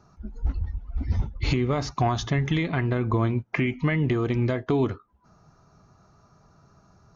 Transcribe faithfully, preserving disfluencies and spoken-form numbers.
He was constantly undergoing treatment during the tour.